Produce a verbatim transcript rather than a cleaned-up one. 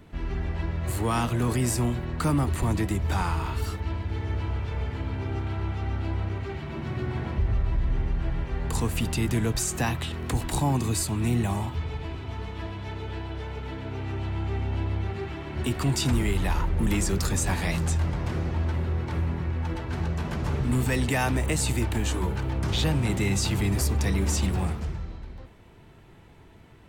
Voir l'horizon comme un point de départ. Profiter de l'obstacle pour prendre son élan. Et continuer là où les autres s'arrêtent. Nouvelle gamme S U V Peugeot. Jamais des S U V ne sont allés aussi loin.